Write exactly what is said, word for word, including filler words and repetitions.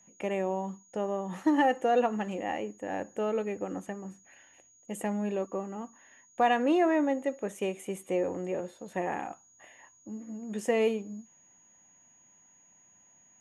creó todo, toda la humanidad y toda- todo lo que conocemos. Está muy loco, ¿no? Para mí, obviamente, pues sí existe un Dios, o sea, mm, sé-